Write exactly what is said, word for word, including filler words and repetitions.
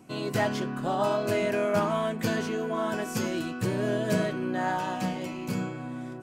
that you call later on, cause you wanna say goodnight.